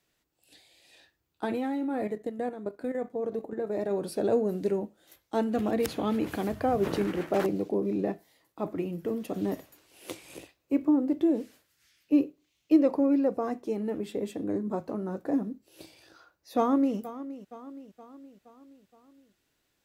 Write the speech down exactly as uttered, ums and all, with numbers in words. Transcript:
அநியாயமாக எடுத்துட்டா நம்ம கீழே போகிறதுக்குள்ளே வேறு ஒரு செலவு வந்துடும், அந்த மாதிரி சுவாமி கணக்காக வச்சுன்னு இருப்பார் இந்த கோவிலில் அப்படின்ட்டும் சொன்னார். இப்போ வந்துட்டு இந்த கோவிலில் பாக்கி என்ன விசேஷங்கள்னு பார்த்தோம்னாக்க சுவாமி சுவாமி சுவாமி சுவாமி சுவாமி சுவாமி